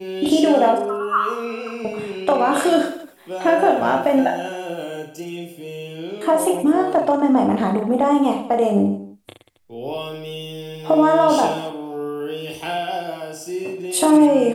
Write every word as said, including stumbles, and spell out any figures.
ที่ดูแล้วแต่ว่าคือถ้าเกิดว่าเป็นแบบคลาสสิกมากแต่ตอนใหม่ๆมันหาดูไม่ได้ไงประเด็นเพราะว่าเราแบบใช่